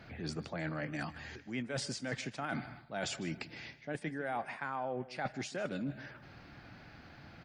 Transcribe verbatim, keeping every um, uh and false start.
is the plan right now. We invested some extra time last week trying to figure out how chapter seven